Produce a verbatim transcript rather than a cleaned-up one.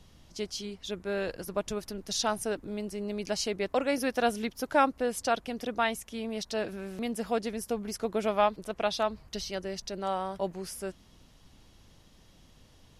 dzieci, żeby zobaczyły w tym też szansę między innymi dla siebie. Organizuję teraz w lipcu kampy z Czarkiem Trybańskim, jeszcze w Międzychodzie, więc to blisko Gorzowa. Zapraszam. Wcześniej jadę jeszcze na obóz